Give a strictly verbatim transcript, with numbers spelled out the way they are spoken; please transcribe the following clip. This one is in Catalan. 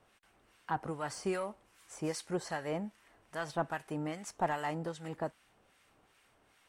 Aprovació, si és procedent, dels repartiments per a l'any dos mil catorze.